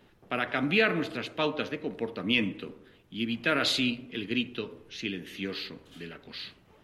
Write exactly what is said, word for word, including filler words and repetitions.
para cambiar nuestras pautas de comportamiento y evitar así el grito silencioso del acoso.